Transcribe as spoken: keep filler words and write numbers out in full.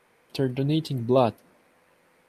They're donating blood.